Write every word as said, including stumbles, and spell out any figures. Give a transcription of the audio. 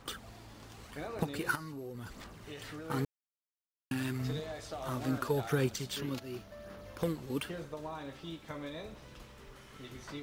pocket hand warmer, and um, I've incorporated some of the punk wood. Here's the line of heat coming in. You can see